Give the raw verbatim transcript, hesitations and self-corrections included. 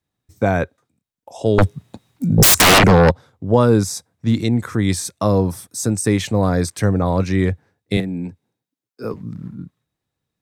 that whole scandal was the increase of sensationalized terminology in uh,